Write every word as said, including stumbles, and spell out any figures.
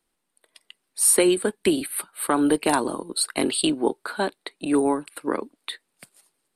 Save a thief from the gallows, and he will cut your throat.